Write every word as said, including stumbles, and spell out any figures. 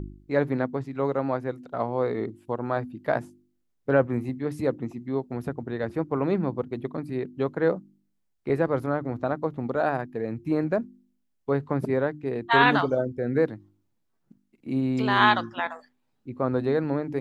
y al final pues sí logramos hacer el trabajo de forma eficaz. Pero al principio sí, al principio hubo como esa complicación por lo mismo, porque yo considero, yo creo que esas personas como están acostumbradas a que le entiendan, pues considera que todo el mundo Claro, le va a entender. claro, Y, claro. y cuando llegue el momento